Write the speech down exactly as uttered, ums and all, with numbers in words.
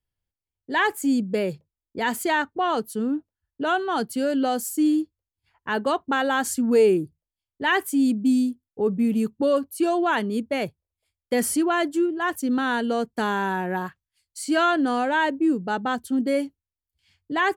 Láti ibẹ̀ yà sí apá ọ̀tún lọ́nà tí ó lọ sí Àgọ́ Palace Way. Láti ibi òbírípo tí ó wà níbẹ̀, tẹ̀síwájú láti máa lọ tààrà sí ọ̀nà Rábìù Babátúndé. Láti